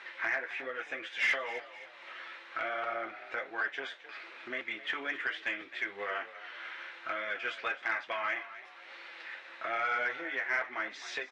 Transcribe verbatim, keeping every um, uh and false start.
I had a few other things to show uh, that were just maybe too interesting to uh, uh, just let pass by. Uh, here you have my SICK